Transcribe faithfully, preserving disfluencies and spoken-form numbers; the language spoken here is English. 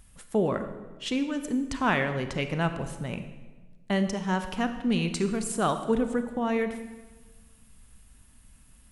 for she was entirely taken up with me, and to have kept me to herself would have required